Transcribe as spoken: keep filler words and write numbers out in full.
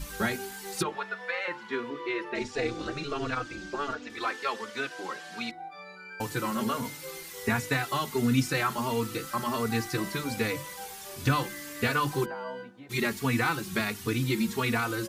right? So what the feds do is they say, well, let me loan out these bonds and be like, yo, we're good for it. We bolted on a loan. That's that uncle when he say, I'm gonna hold this, I'm gonna hold this till Tuesday. Dope. That uncle not only give you that twenty dollars back, but he give you twenty dollars